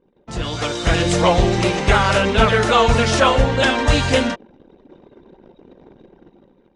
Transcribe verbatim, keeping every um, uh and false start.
Till the credits roll, we've got another go to show them we can